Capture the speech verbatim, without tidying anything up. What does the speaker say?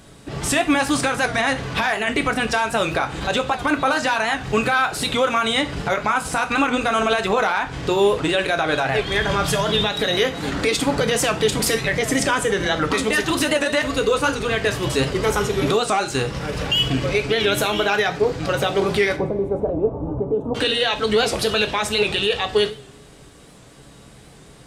Safe महसूस कर सकते हैं, है नब्बे परसेंट चांस है उनका। और जो पचपन प्लस जा रहे हैं उनका सिक्योर मानिए, अगर पाँच सात नंबर भी उनका नॉर्मलाइज हो रहा है तो रिजल्ट का दावेदार है। एक मिनट हम आपसे और भी बात करेंगे। टेक्स्ट बुक का जैसे आप टेक्स्ट बुक से टेस्ट सीरीज कहाँ से देते थे आप लोग? टेक्स्ट बुक से देते थे, दो साल से जुड़े हैं टेक्स्ट बुक से। कितना साल से? दो साल से। अच्छा, तो एक मिनट जो है हम बता दें आपको, थोड़ा सा आप लोग रुकिएगा, क्वेश्चन डिस्कस करेंगे। टेक्स्ट बुक के लिए आप लोग जो है सबसे पहले पास लेने के लिए आपको एक